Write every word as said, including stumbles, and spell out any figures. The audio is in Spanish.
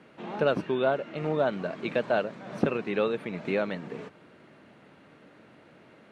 Tras jugar en Uganda y Catar, se retiró definitivamente.